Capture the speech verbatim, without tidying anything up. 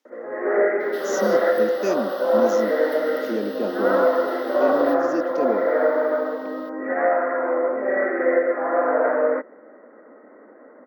Si, elle t'aime, Maisie, cria le père Goriot. Elle me le disait tout à l'heure.